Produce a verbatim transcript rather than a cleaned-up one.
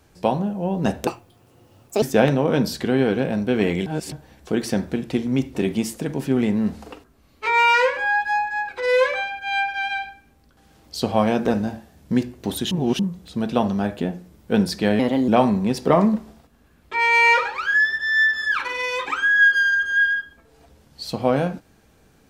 Spannet og nettet. Hvis jeg nå ønsker å gjøre en bevegelse, for eksempel til midtregistret på fiolinen, så har jeg denne midtposisjonen som et landemerke. Ønsker jeg å gjøre lange sprang, så har jeg